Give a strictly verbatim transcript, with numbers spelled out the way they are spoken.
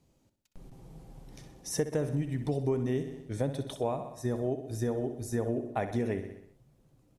sept avenue du Bourbonnais, vingt-trois, zéro zéro zéro à Guéret